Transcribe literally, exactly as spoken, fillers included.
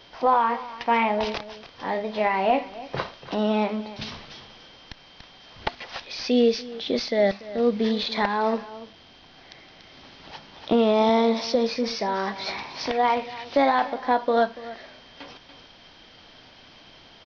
cloth finally out of the dryer, and see it's just a little beach towel, and it's nice and soft. So I set up a couple of